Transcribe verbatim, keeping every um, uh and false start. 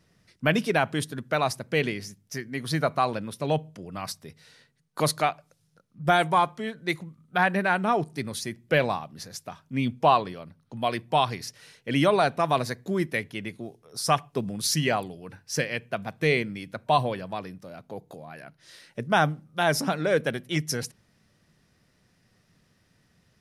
Mä en ikinä pystynyt pelaamaan peliä, niin kuin sitä tallennusta loppuun asti, koska mä en, vaan py, niin kuin, mä en enää nauttinut siitä pelaamisesta niin paljon, kun mä olin pahis. Eli jollain tavalla se kuitenkin niin kuin sattui mun sieluun, se, että mä teen niitä pahoja valintoja koko ajan. Et mä, mä en saa löytänyt itsestä